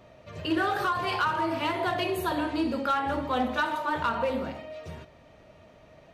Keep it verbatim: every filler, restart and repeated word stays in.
ઇલોલ ખાતે આવેલ hair cutting સલૂનની દુકાનનો contract પર આપેલ હોય